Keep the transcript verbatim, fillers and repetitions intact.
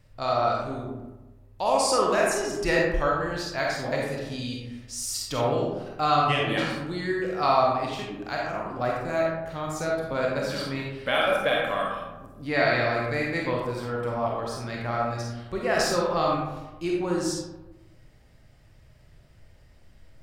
uh, who also, that's his dead partner's ex-wife that he stole, um, yeah, which yeah. is weird. Um, it shouldn't, I, I don't like that concept, but that's just me. Bad, that's bad karma. Yeah, yeah, like they, they both deserved a lot worse than they got in this. But yeah, so um, it was...